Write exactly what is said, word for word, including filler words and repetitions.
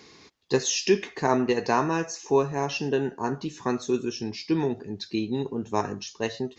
Das Stück kam der damals vorherrschenden antifranzösischen Stimmung entgegen und war entsprechend